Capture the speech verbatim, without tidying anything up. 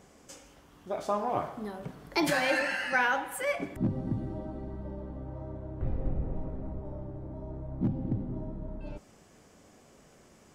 Does that sound right? No. Anyways, round six.